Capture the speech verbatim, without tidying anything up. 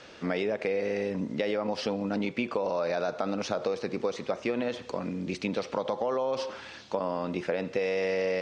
A medida que ya llevamos un año y pico adaptándonos a todo este tipo de situaciones, con distintos protocolos, con diferentes